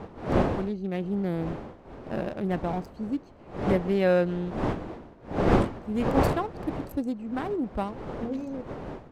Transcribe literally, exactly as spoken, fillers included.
Contrôler, j'imagine, heu heu, une apparence physique. Il y avait, hem tu étais consciente que tu te faisais du mal ou pas? Oui.